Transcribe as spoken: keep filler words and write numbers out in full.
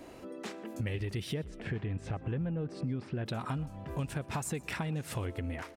Melde dich jetzt für den Subliminals Newsletter an und verpasse keine Folge mehr.